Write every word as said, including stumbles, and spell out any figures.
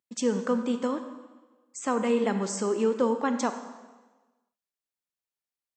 trường công ty tốt. Sau đây là một số yếu tố quan trọng.